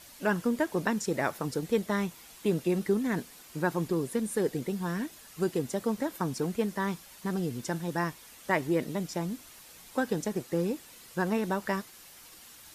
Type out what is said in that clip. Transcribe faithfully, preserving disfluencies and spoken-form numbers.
đoàn công tác của Ban Chỉ đạo phòng chống thiên tai, tìm kiếm cứu nạn và phòng thủ dân sự tỉnh Thanh Hóa vừa kiểm tra công tác phòng chống thiên tai năm hai nghìn không trăm hai mươi ba tại huyện Lang Chánh. Qua kiểm tra thực tế và nghe báo cáo